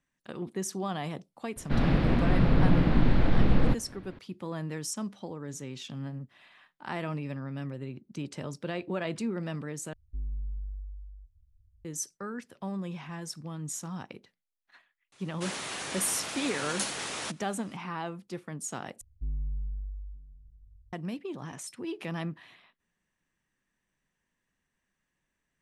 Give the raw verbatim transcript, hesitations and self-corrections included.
This one I had quite some time ago, but I'm, I'm, I'm with this group of people and there's some polarization and I don't even remember the details, but I, what I do remember is that is Earth only has one side. You know, the sphere doesn't have different sides. And maybe last week, and I'm